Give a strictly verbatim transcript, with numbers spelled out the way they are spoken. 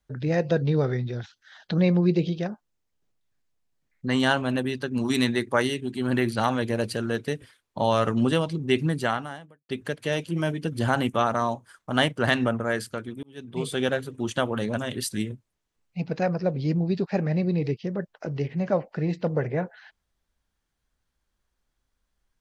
दिया है, the new Avengers. तुमने ये मूवी देखी क्या? नहीं यार, मैंने अभी तक मूवी नहीं देख पाई है क्योंकि मेरे एग्जाम वगैरह चल रहे थे। और मुझे मतलब देखने जाना है, बट दिक्कत क्या है कि मैं अभी तक जा नहीं पा रहा हूँ और ना ही प्लान बन रहा है इसका, क्योंकि मुझे नहीं दोस्त वगैरह से पूछना पड़ेगा ना, इसलिए। नहीं पता है, मतलब ये मूवी तो खैर मैंने भी नहीं देखी है, बट देखने का क्रेज तब बढ़ गया